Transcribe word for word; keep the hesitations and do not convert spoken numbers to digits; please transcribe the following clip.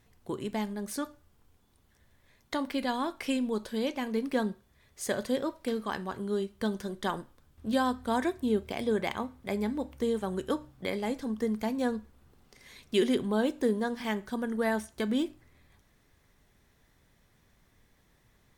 của Ủy ban năng suất. Trong khi đó, khi mùa thuế đang đến gần, Sở Thuế Úc kêu gọi mọi người cần thận trọng do có rất nhiều kẻ lừa đảo đã nhắm mục tiêu vào người Úc để lấy thông tin cá nhân. Dữ liệu mới từ ngân hàng Commonwealth cho biết